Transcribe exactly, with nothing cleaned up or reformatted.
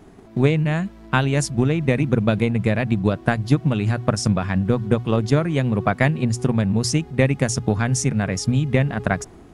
Wena, alias bule dari berbagai negara dibuat takjub melihat persembahan Dok Dok Lojor yang merupakan instrumen musik dari Kasepuhan Sirna Resmi dan atraksi